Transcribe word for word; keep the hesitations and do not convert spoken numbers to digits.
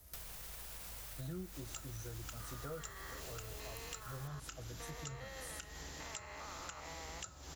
Blue is usually considered the order of romance of the chicken race.